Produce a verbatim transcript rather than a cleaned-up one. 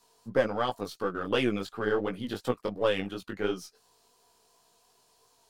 Ben Roethlisberger late in his career when he just took the blame just because